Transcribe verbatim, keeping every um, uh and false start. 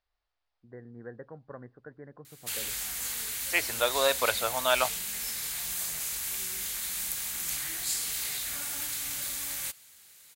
del nivel de compromiso que él tiene con sus papeles. Sí, sin duda, y por eso es uno de los...